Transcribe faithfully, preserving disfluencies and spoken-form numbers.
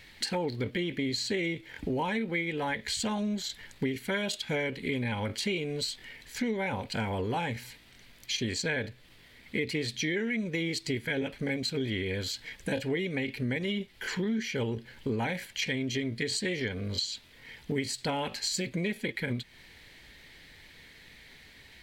told the B B C why we like songs we first heard in our teens throughout our life. She said, "It is during these developmental years that we make many crucial, life-changing decisions. We start significant